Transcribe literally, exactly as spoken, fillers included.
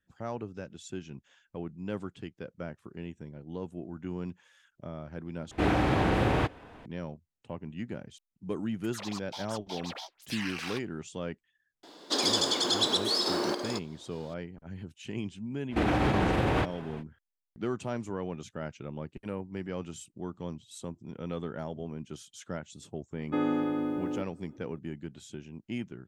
proud of that decision. I would never take that back for anything. I love what we're doing. Uh, had we not started now talking to you guys, but revisiting that album two years later, it's like, yeah, I like certain things. So I, I have changed many, many things on the album. There were times where I wanted to scratch it. I'm like, you know, maybe I'll just work on something, another album, and just scratch this whole thing, which I don't think that would be a good decision either.